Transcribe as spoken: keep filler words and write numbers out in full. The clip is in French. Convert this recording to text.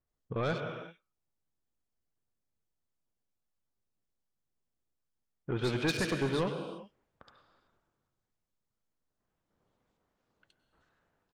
Ouais. Vous avez déjà essayé Côte d'Ivoire?